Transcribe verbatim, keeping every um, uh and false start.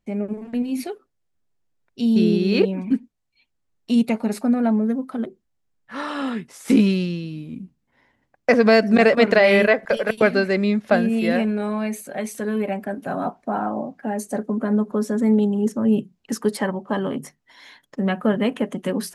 en un inicio. Sí. Y, y ¿te acuerdas cuando hablamos de Vocaloid? ¡Ay, sí! Eso me, Entonces me me, re- me trae acordé de rec- recuerdos ti de mi y dije, infancia. no, es- a esto le hubiera encantado a Pau, acá estar comprando cosas en Miniso y escuchar Vocaloid. Entonces me acordé que a ti te